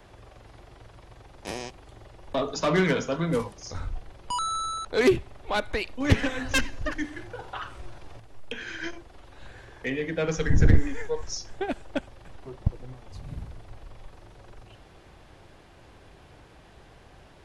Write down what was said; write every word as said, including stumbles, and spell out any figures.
Stabil nggak? Stabil nggak? Wih, mati. Wih, anjir. Kayaknya kita harus sering-sering di box.